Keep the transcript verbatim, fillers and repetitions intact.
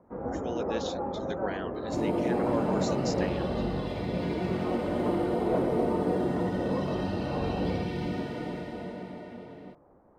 virtual addition to the ground is the Kenmore Horse Stand.